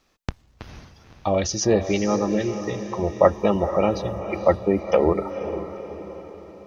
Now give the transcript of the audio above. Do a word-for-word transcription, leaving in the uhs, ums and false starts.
A veces se define vagamente como parte democracia y parte dictadura.